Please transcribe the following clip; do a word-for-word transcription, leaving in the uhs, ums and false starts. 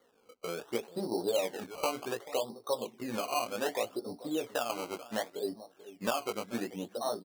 uh, flexibel. Ja, op ontvangfles kan, kan dat prima aan. En ook als je een keer samen gesnapt eet, maakt het natuurlijk niks uit.